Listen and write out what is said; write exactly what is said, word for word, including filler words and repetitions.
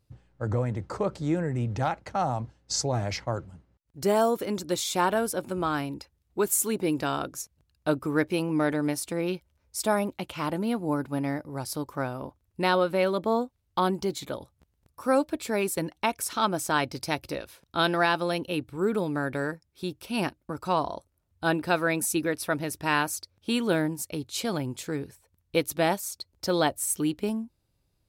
or going to cook unity dot com slash Hartman. Delve into the shadows of the mind with Sleeping Dogs, a gripping murder mystery starring Academy Award winner Russell Crowe. Now available on digital. Crowe portrays an ex-homicide detective unraveling a brutal murder he can't recall. Uncovering secrets from his past, he learns a chilling truth. It's best to let sleeping